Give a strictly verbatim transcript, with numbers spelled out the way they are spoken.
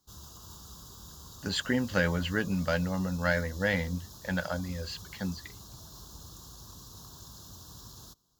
The screenplay was written by Norman Riley Raine and Aeneas MacKenzie.